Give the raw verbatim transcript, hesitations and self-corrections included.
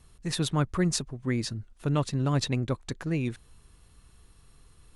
This was my principal reason for not enlightening Doctor Cleeve.